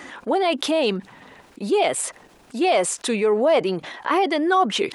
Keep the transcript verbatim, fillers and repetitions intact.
When I came, yes, yes, to your wedding, I had an object.